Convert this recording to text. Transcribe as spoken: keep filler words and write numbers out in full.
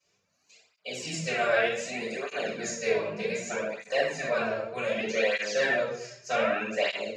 Esiste una variazione diurna di queste onde che sono più dense quando alcune regioni del cielo sono all'inzenit